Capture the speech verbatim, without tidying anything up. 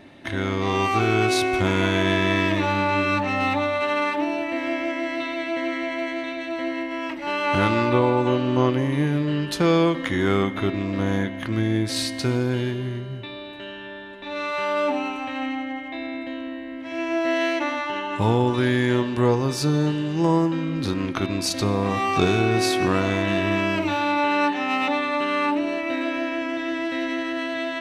Kill this pain and all the money in Tokyo could make me stay. All the umbrellas in London couldn't stop this rain.